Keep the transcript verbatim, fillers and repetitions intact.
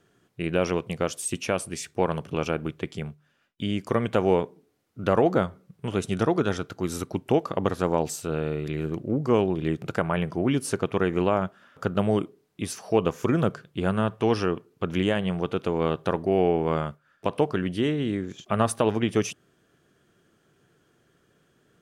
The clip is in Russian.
И даже, вот мне кажется, сейчас до сих пор оно продолжает быть таким. И кроме того, дорога, ну то есть не дорога, даже такой закуток образовался, или угол, или такая маленькая улица, которая вела к одному из входов в рынок, и она тоже под влиянием вот этого торгового потока людей, она стала выглядеть очень